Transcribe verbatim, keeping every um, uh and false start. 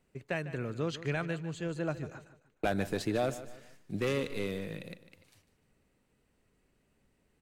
Está entre los dos grandes museos de la ciudad. La necesidad de... Eh,